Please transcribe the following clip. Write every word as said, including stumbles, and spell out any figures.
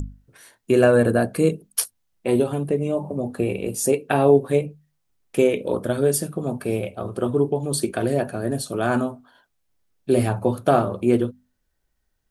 Y la verdad que ellos han tenido como que ese auge que otras veces como que a otros grupos musicales de acá venezolanos les ha costado. Y ellos